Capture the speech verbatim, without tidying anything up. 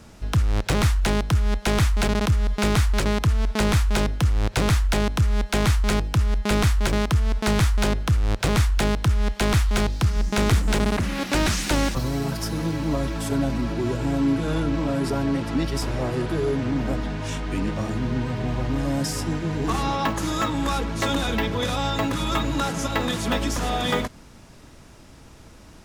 Uyandım, zannetme ki saygım var, beni anlamazsın. Aklım var, söner mi bu yangınlar, zannetme ki saygım.